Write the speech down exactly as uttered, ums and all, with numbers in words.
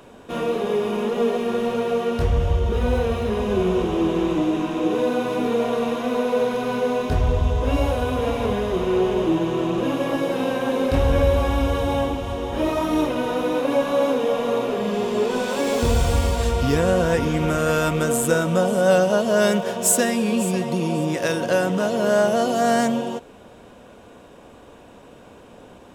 يا إمام الزمان سيدي الأمان